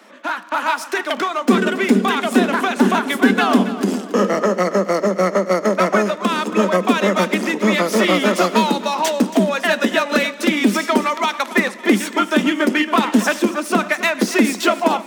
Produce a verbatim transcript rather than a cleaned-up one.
Ha ha ha! Stick, I'm gonna run the beatbox in the best fucking rhythm. Now with the mind-blowing body rocking D three M C to all the homeboys and the young ladies, we're gonna rock a fist beat with the human beatbox, and to the sucker M Cs jump off.